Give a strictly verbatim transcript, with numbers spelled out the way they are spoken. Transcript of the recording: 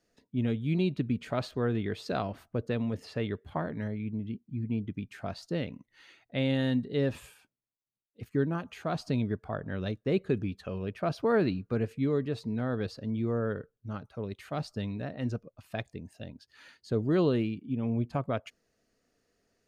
you know, you need to be trustworthy yourself, but then with, say, your partner, you need to, you need to be trusting. And if if you're not trusting of your partner, like they could be totally trustworthy, but if you're just nervous and you're not totally trusting, that ends up affecting things. So really, you know, when we talk about